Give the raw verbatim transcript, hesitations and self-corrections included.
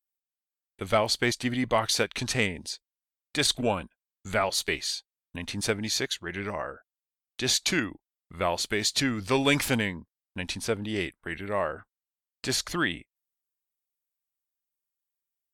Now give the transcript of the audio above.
The Valspace D V D box set contains Disc one, Valspace, nineteen seventy-six, rated R. Disc two, Valspace two, The Lengthening, nineteen seventy-eight, rated R. Disc three,